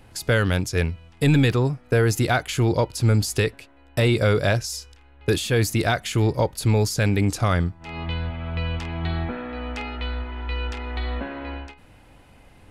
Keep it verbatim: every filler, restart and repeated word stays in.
experiment in. In the middle, there is the actual optimum stick, A O S, that shows the actual optimal sending time.